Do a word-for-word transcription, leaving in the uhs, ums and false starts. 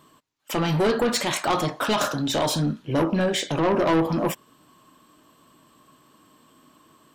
Van mijn hooikoorts krijg ik altijd klachten, zoals een loopneus, rode ogen of